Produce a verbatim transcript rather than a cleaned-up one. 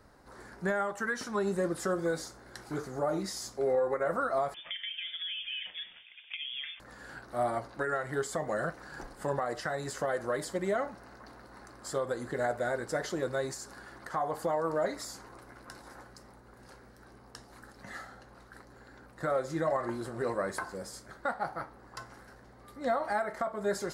Now, traditionally, they would serve this with rice or whatever. Uh, uh, right around here somewhere for my Chinese fried rice video, so that you can add that. It's actually a nice cauliflower rice, because you don't want to be using real rice with this. You know, add a cup of this or